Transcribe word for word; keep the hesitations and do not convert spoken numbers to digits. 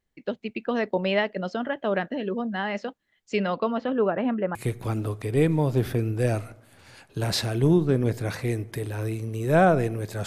sitios típicos de comida, que no son restaurantes de lujo, nada de eso, sino como esos lugares emblemáticos. Que cuando queremos defender la salud de nuestra gente, la dignidad de nuestra